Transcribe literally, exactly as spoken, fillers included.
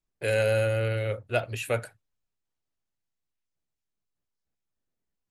آه لا مش فاكر.